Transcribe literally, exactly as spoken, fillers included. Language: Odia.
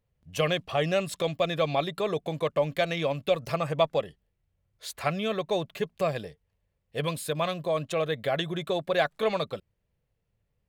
ଜଣେ ଫାଇନାନ୍ସ କମ୍ପାନୀର ମାଲିକ ଲୋକଙ୍କ ଟଙ୍କା ନେଇ ଅନ୍ତର୍ଦ୍ଧାନ ହେବା ପରେ, ସ୍ଥାନୀୟ ଲୋକ ଉତ୍‌କ୍ଷିପ୍ତ ହେଲେ ଏବଂ ସେମାନଙ୍କ ଅଞ୍ଚଳରେ ଗାଡ଼ିଗୁଡ଼ିକ ଉପରେ ଆକ୍ରମଣ କଲେ।